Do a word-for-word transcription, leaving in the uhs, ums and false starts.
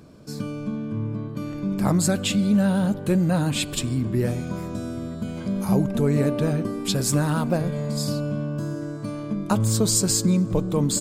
Tam začíná ten náš příběh. Auto jede přes náves. A co se s ním potom